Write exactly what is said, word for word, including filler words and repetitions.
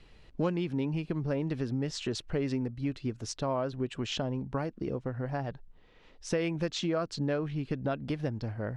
One evening he complained of his mistress praising the beauty of the stars which were shining brightly over her head, saying that she ought to know he could not give them to her,